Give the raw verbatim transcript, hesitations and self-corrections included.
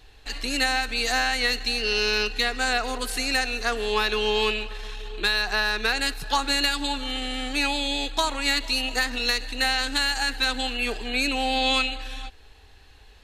ائتنا بآية كما أرسل الأولون ما آمنت قبلهم من قرية أهلكناها أفهم يؤمنون